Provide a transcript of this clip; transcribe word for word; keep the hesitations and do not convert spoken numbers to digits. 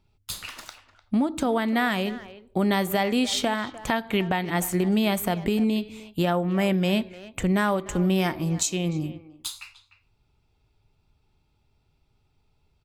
Mto wa Nile unazalisha takriban asilimia sabini ya umeme tunaotumia nchini.